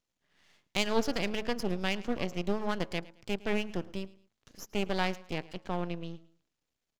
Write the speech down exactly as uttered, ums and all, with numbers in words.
And also the Americans will be mindful as they don't want the tap- tapering to de- stabilize their economy.